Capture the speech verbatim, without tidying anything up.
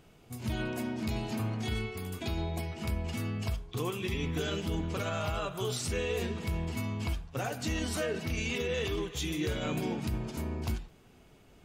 Tô ligando pra você, pra dizer que eu te amo.